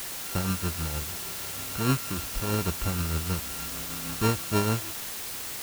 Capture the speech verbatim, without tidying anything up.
sons of men. Grace is poured upon your lips. Therefore,